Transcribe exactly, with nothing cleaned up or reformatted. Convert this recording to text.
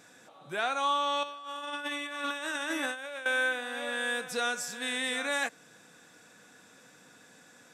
در آینه تصویر